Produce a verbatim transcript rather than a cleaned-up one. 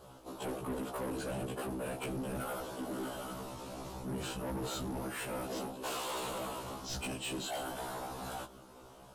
Took me this crazy, I had to come back in there. Resnuggle some more shots, sketches.